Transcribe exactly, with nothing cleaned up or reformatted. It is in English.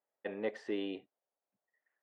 and Nixie